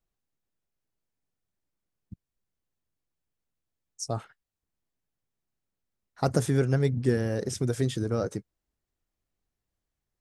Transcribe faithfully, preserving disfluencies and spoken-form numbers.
صح. حتى في برنامج آه، اسمه دافينشي دلوقتي.